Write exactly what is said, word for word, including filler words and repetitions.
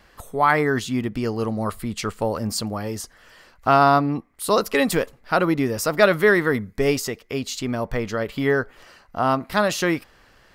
requires you to be a little more featureful in some ways. Um, so let's get into it. How do we do this? I've got a very, very basic H T M L page right here. Um, kind of show you